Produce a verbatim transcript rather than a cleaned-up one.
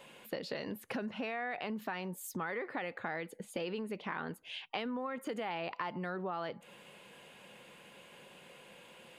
Decisions. Compare and find smarter credit cards, savings accounts, and more today at NerdWallet.